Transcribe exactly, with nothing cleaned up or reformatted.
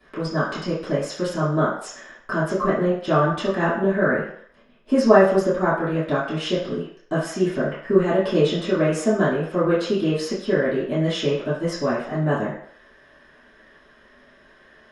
was not to take place for some months. Consequently, John took out in a hurry. His wife was the property of Doctor Shipley, of Seaford, who had occasion to raise some money for which he gave security in the shape of this wife and mother.